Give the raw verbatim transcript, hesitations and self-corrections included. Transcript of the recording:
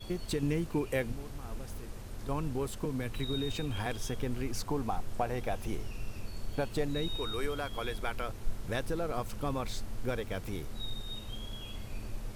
चेन्नईको एग्मोरमा अवस्थित done Bosco matriculation higher secondary स्कुलमा पढेका थिए र चेन्नईको लोयोला कलेजबाट ब्याचलर अफ कमर्स गरेका थिए।